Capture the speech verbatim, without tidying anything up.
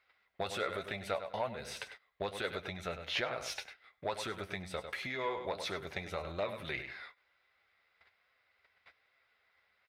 whatsoever things are honest, whatsoever things are just, whatsoever things are pure, whatsoever things are lovely,